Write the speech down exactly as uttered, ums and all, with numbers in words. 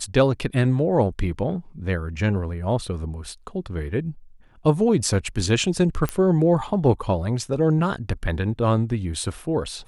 Delicate and moral people, they are generally also the most cultivated, avoid such positions and prefer more humble callings that are not dependent on the use of force.